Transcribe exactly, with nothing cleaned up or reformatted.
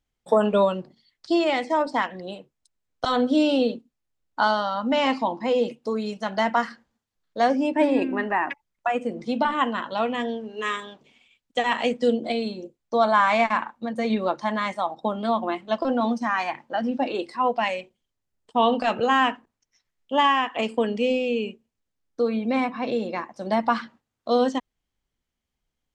คนโดนพี่อะชอบฉากนี้ตอนที่เอ่อแม่ของพระเอกตุยจำได้ปะแล้วที่พอืระเอกมันแบมบไปถึงที่บ้านอะแล้วนางนางจะไอจุนไอตัวร้ายอะมันจะอยู่กับทนายสองคนนึกออกไหมแล้วก็น้องชายอะแล้วที่พระเอกเข้าไปพร้อมกับลากลากไอคนที่ตุยแม่พระเอกอะจำได้ปะเออ